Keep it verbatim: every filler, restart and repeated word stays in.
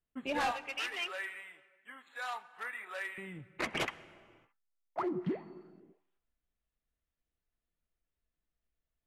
You have a good evening. Lady. You sound pretty, lady.